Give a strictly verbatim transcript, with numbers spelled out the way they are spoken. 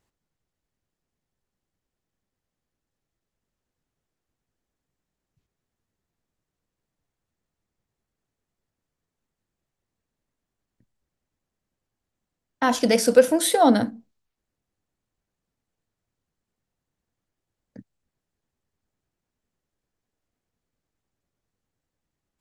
Acho que daí super funciona.